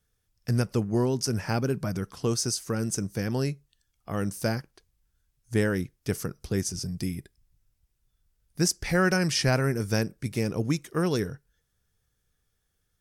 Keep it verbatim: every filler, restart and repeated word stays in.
and that the worlds inhabited by their closest friends and family are in fact very different places indeed. This paradigm-shattering event began a week earlier.